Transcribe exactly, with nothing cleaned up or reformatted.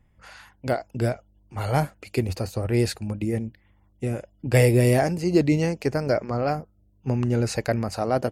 nggak nggak malah bikin instastories, kemudian ya gaya-gayaan sih jadinya. Kita nggak malah menyelesaikan masalah, tapi